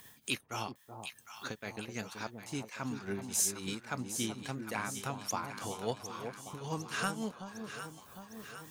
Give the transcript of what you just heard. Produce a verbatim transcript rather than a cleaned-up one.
อีกรอบ เคยไปกันหรือยังครับ ที่ถ้ำฤาษี ถ้ำจีน ถ้ำจาม ถ้ำฝาโถ รวมทั้ง